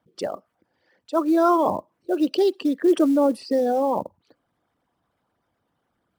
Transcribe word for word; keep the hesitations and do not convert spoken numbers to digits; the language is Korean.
있죠. "저기요. 여기 케이크에 글 좀 넣어 주세요."